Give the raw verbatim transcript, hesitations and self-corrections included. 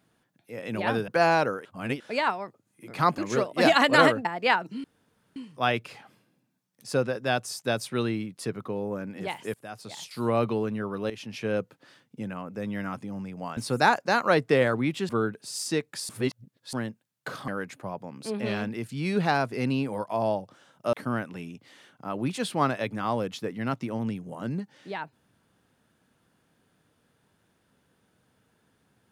You know, yeah. whether they're bad or any, yeah, or, or neutral. Real, yeah, yeah not bad. Yeah. Like, so that that's that's really typical. And if, yes. if that's a yes. struggle in your relationship, you know, then you're not the only one. So that that right there, we just covered six different marriage problems. Mm-hmm. And if you have any or all uh, currently, uh, we just want to acknowledge that you're not the only one. Yeah.